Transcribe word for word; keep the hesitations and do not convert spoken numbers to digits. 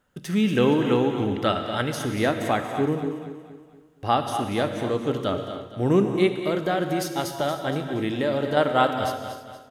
पृथ्वी ल्हव ल्हव घुंवता आनी सुर्याक फाट करून भाग सुर्याक फुडो करता, म्हुणून एक अर्दार दीस आसता आनी उरिल्ले अर्दार रात आसता.